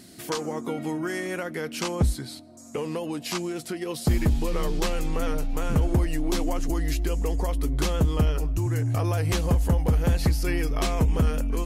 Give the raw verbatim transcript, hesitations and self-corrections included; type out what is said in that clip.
First walk over red, I got choices. Don't know what you is to your city, but I run mine. mine. Know where you at, watch where you step, don't cross the gun line. Don't do that. I like hit her from behind, she say it's all mine.